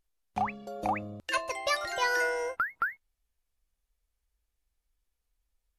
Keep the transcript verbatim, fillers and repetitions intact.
하트 뿅뿅.